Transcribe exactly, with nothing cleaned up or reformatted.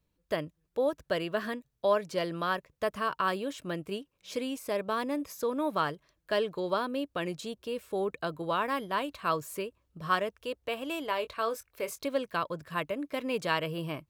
तन, पोत परिवहन और जलमार्ग तथा आयुष मंत्री श्री सर्बानंद सोनोवाल कल गोवा में पणजी के फ़ोर्ट अगुआड़ा लाइट हाउस से भारत के पहले लाइट हाउस फ़ेस्टिवल का उद्घाटन करने जा रहे हैं।